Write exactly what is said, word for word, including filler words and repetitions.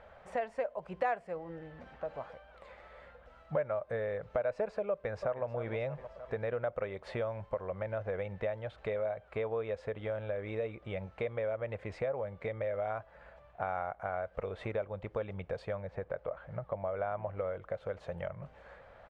hacerse o quitarse un tatuaje? Bueno, eh, para hacérselo, pensarlo muy bien, tener una proyección por lo menos de veinte años, qué, va, qué voy a hacer yo en la vida y, y en qué me va a beneficiar o en qué me va a, a producir algún tipo de limitación ese tatuaje, ¿no? Como hablábamos lo del caso del señor, ¿no?